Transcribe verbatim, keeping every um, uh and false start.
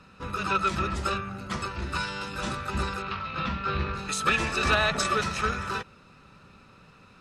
He swings his axe with truth.